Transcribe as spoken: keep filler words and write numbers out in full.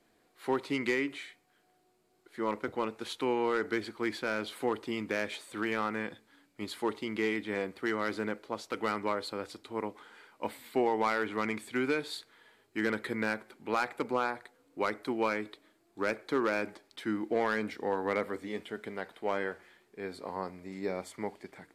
fourteen gauge. If you want to pick one at the store, it basically says fourteen dash three on it. It means fourteen gauge and three wires in it plus the ground wire, so that's a total of four wires running through this. You're going to connect black to black, white to white, red to red to orange, or whatever the interconnect wire is on the uh, smoke detector.